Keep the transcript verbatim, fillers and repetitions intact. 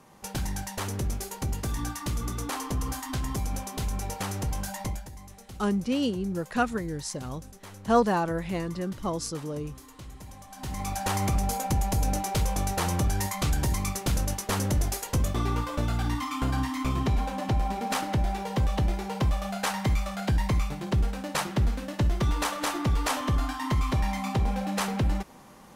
Undine, recovering herself, held out her hand impulsively.